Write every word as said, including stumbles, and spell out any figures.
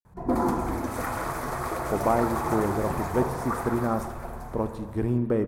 Po bajviku z roku dvetisíctrinásť proti Green Bay